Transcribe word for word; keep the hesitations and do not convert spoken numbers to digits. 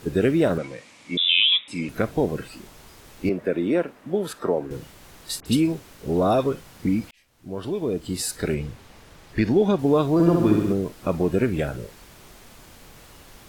дерев'яними і кілька поверхів. Інтер'єр був скромним. Стіл, лави, піч, можливо, якісь скрині. Підлога була глинобитною або дерев'яною.